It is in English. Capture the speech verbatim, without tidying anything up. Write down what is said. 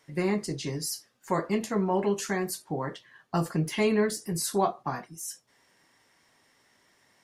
advantages for intermodal transport of containers and swap bodies.